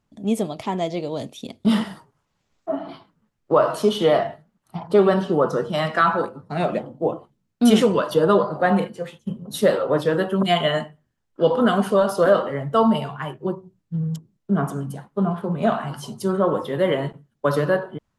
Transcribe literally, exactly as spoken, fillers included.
你怎么看待这个问题？我其实，哎，这个问题我昨天刚和我一个朋友聊过。其实嗯我觉得我的观点就是挺明确的。我觉得中年人，我不能说所有的人都没有爱，我嗯，不能这么讲，不能说没有爱情，就是说我觉得人，我觉得